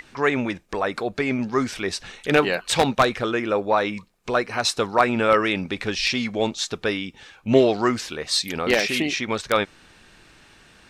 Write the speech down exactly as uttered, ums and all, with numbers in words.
agreeing with Blake or being ruthless in a yeah. Tom Baker Leela way. Blake has to rein her in because she wants to be more ruthless. You know, yeah, she, she she wants to go in.